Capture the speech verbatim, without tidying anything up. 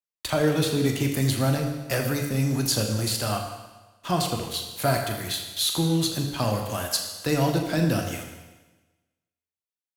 tirelessly to keep things running, everything would suddenly stop. Hospitals, factories, schools, and power plants, they all depend on you.